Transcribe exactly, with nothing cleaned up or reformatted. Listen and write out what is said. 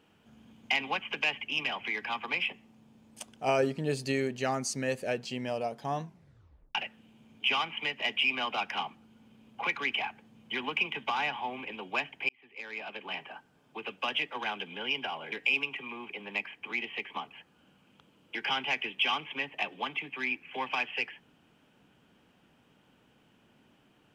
And what's the best email for your confirmation? Uh, you can just do johnsmith at gmail dot com. Got it. johnsmith at gmail dot com. Quick recap. You're looking to buy a home in the West Paces area of Atlanta. With a budget around a million dollars, you're aiming to move in the next three to six months. Your contact is John Smith at one two three, four five six